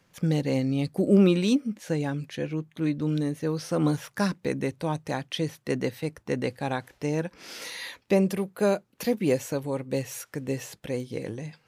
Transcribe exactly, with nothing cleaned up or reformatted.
smerenie, cu umilință i-am cerut lui Dumnezeu să mă scape de toate aceste defecte de caracter, pentru că trebuie să vorbesc despre ele.